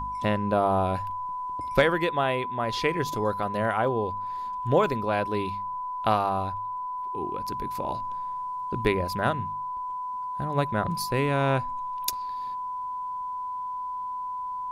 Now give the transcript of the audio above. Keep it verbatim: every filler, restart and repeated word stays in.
And uh, if I ever get my, my shaders to work on there, I will more than gladly... Uh, oh, that's a big fall. It's a big-ass mountain. I don't like mountains. They, uh...